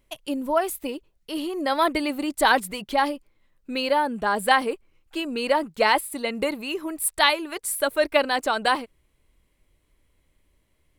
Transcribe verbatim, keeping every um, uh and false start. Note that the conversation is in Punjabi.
ਇਨਵੌਇਸ 'ਤੇ ਇਹ ਨਵਾਂ ਡਿਲੀਵਰੀ ਚਾਰਜ ਦੇਖਿਆ ਹੈ। ਮੇਰਾ ਅੰਦਾਜ਼ਾ ਹੈ ਕੀ ਮੇਰਾ ਗੈਸ ਸਿਲੰਡਰ ਵੀ ਹੁਣ ਸਟਾਈਲ ਵਿੱਚ ਸਫ਼ਰ ਕਰਨਾ ਚਾਹੁੰਦਾ ਹੈ!